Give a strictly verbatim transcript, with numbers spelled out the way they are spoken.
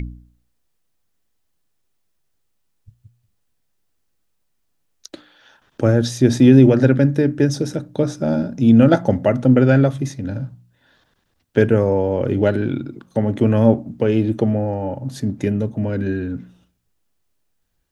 Puede haber sido así. Yo igual de repente pienso esas cosas y no las comparto en verdad en la oficina, pero igual como que uno puede ir como sintiendo como el,